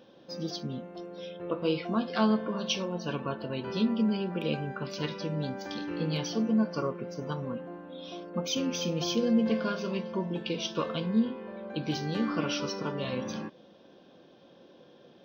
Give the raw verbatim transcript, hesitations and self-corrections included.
с детьми, пока их мать Алла Пугачева зарабатывает деньги на юбилейном концерте в Минске и не особенно торопится домой. Максим всеми силами доказывает публике, что они и без нее хорошо справляются.